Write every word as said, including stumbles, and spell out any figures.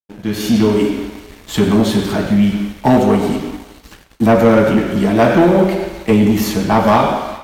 de Siloé. Ce nom se traduit « envoyé ». L'aveugle y alla donc, et il se lava,